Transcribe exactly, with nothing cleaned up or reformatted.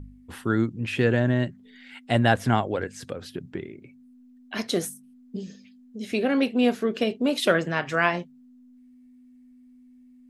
fruit and shit in it, and that's not what it's supposed to be. I just, if you're gonna make me a fruitcake, make sure it's not dry.